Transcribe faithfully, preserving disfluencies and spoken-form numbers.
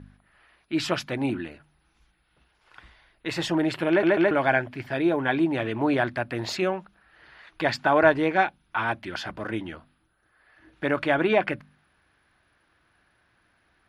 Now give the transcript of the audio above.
y sostenible. Ese suministro eléctrico lo garantizaría una línea de muy alta tensión que hasta ahora llega a Atios, a Porriño, pero que habría que